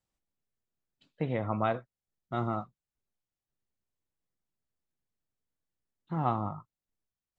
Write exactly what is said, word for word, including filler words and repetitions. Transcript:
ठीक है हमारे। हाँ हाँ हाँ हाँ।